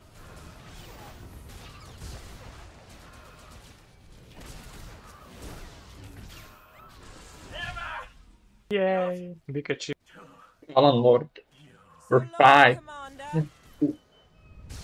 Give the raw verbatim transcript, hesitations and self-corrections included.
Yay! Pikachu. Alan Lord. We're five.